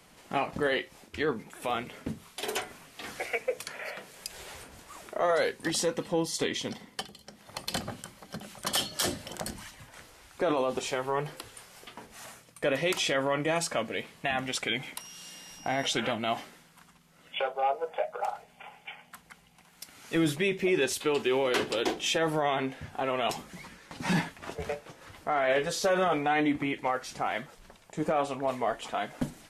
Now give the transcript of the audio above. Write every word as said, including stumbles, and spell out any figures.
Oh, great. You're fun. Alright, reset the pulse station. Gotta love the Chevron. Gotta hate Chevron Gas Company. Nah, I'm just kidding. I actually don't know. Chevron the Tefron. It was B P that spilled the oil, but Chevron, I don't know. Alright, I just set it on ninety beat March time. two thousand one March time.